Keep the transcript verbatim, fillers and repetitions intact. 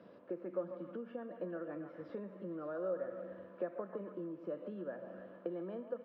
que se constituyan en organizaciones innovadoras, que aporten iniciativas, elementos